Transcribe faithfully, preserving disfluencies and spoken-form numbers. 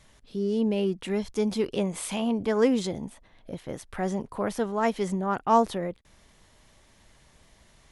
He may drift into insane delusions if his present course of life is not altered.